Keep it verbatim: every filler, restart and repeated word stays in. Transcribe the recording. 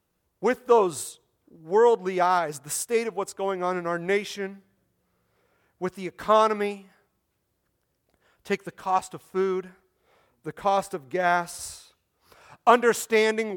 with those worldly eyes, the state of what's going on in our nation, with the economy. Take the cost of food, the cost of gas, understanding